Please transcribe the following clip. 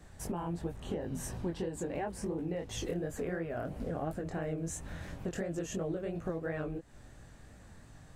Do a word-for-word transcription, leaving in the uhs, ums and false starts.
Moms with kids, which is an absolute niche in this area. You know, oftentimes the transitional living program